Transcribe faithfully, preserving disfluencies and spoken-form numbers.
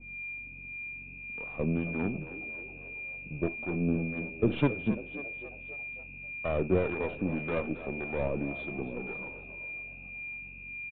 xam ne ñoom bokkoon nañ min ashaddi a'daa'i rasulillahi sallallahu alayhi wa sallam